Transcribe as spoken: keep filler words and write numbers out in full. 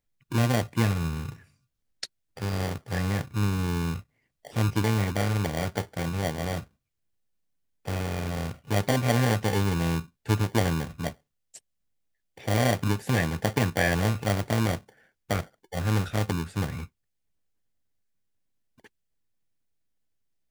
แล้วแบบอย่างตัวตัวเนี้ยมีความคิดยังไงบ้างแบบว่ากับการที่แบบว่าเออเราต้องพัฒนาตัวเองอยู่ในทุกๆวันเนี่ยแบบเพราะว่ายุคสมัยมันก็เปลี่ยนแปลงเนาะเราก็ต้องแบบปรับตัวให้มันเข้ากับยุคสมัย